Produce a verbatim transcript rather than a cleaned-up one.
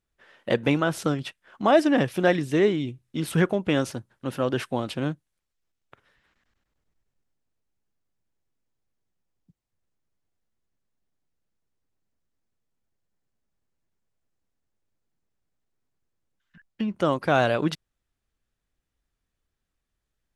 É bem maçante. Mas, né, finalizei e isso recompensa, no final das contas, né? Então, cara, o